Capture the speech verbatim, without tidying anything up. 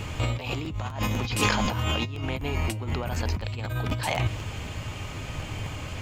पहली बार मुझे दिखा था, ये मैंने गूगल द्वारा सर्च करके आपको दिखाया है।